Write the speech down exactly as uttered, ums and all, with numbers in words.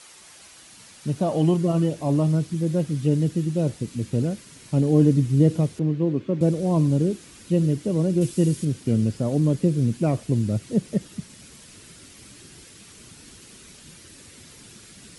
Mesela olur da hani Allah nasip ederse cennete gidersek mesela hani öyle bir dilek hakkımız olursa ben o anları cennette bana gösterilsin istiyorum mesela. Onlar kesinlikle aklımda.